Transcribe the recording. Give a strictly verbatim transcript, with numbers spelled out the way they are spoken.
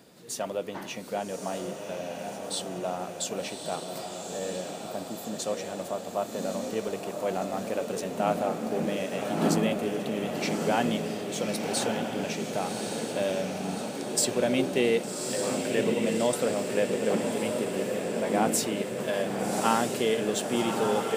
Siamo da venticinque anni ormai eh, sulla, sulla città, eh, tantissimi soci hanno fatto parte della Roundtable che poi l'hanno anche rappresentata come eh, i presidenti degli ultimi venticinque anni sono espressione di una città. Eh, sicuramente eh, un club come il nostro, che è un club prevalentemente di ragazzi, eh, ha anche lo spirito